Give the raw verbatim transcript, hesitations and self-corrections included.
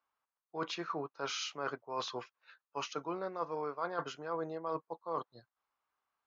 "Ucichł też szmer głosów; poszczególne nawoływania brzmiały niemal pokornie."